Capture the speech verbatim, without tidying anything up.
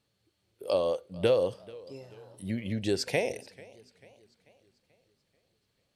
Uh, duh. Yeah. You you just can't.